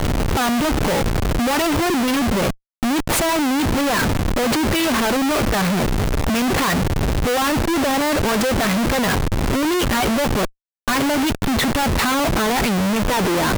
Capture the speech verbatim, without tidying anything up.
পাণ্ডবক ᱢᱚᱬᱮ ᱦᱚᱲ ᱵᱤᱨᱩᱫᱽ ᱨᱮ ᱢᱤᱫᱥᱟᱭ ᱢᱤᱫ ᱨᱮᱭᱟᱜ ᱚᱡᱮᱛᱮᱭ ᱦᱟᱹᱨᱩᱢᱚᱜ ᱛᱟᱦᱮᱸᱫ, ᱢᱮᱱᱠᱷᱟᱱ ᱳᱣᱟᱞᱯᱤ ᱫᱟᱨᱟᱨ ᱚᱡᱮ ᱛᱟᱦᱮᱸ ᱠᱟᱱᱟ ᱩᱱᱤ ᱟᱡ ᱵᱚᱠᱚᱛ ᱟᱡ ᱞᱟᱹᱜᱤᱫ ᱠᱤᱪᱷᱩᱴᱟ ᱴᱷᱟᱶ ᱟᱲᱟᱜ ᱮ ᱢᱮᱛᱟ ᱫᱮᱭᱟ।